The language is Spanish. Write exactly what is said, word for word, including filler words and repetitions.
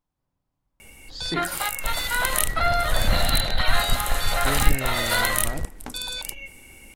Sí. ¿Tiene más?